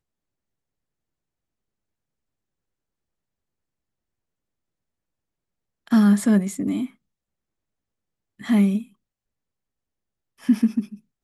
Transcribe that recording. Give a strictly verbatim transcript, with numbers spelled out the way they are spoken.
ああ、そうですね。はい。